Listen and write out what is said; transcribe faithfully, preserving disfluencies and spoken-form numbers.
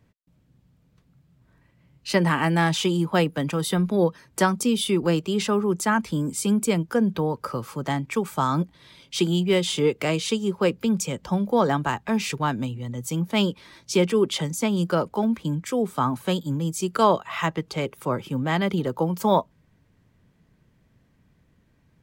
圣塔安娜市议会本周宣布，将继续为低收入家庭新建更多可负担住房。十一月时，该市议会并且通过两百二十万美元的经费，协助呈现一个公平住房非营利机构 Habitat for Humanity 的工作。